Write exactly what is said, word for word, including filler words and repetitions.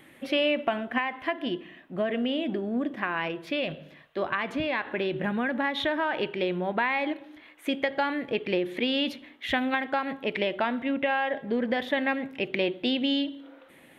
છે, પંખા થકી ગરમી દૂર થાય છે. તો આજે આપણે ભ્રમણભાષ એટલે મોબાઈલ, શીતકમ એટલે ફ્રીજ, સંગણકમ એટલે કમ્પ્યુટર, દૂરદર્શનમ એટલે ટીવી,